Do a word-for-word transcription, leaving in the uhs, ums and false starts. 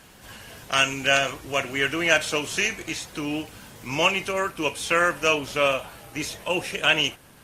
And uh, what we are doing at SOCIP is to monitor, to observe those uh, these oceanic